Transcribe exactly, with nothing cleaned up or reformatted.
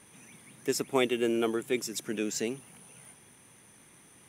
disappointed in the number of figs it's producing.